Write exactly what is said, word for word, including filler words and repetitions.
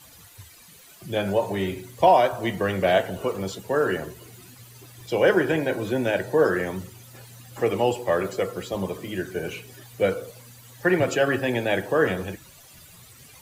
then what we caught, we'd bring back and put in this aquarium. So everything that was in that aquarium, for the most part, except for some of the feeder fish, but pretty much everything in that aquarium had